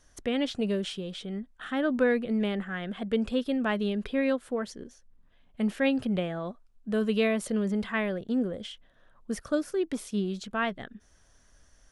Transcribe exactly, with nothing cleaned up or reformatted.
Spanish negotiation, Heidelberg and Mannheim had been taken by the imperial forces, and Frankendale, though the garrison was entirely English, was closely besieged by them.